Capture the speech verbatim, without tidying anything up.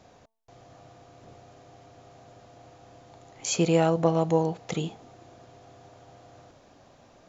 сериал балабол три